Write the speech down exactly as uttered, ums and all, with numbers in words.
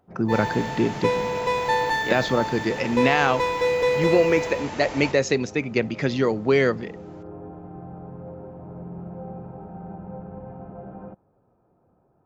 What I could did, did. Yeah, that's what I could do. And now you won't make that, that make that same mistake again because you're aware of it.